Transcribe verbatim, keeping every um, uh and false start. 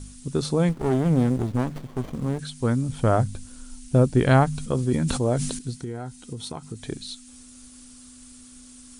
But this link or union does not sufficiently explain the fact that the act of the intellect is the act of Socrates.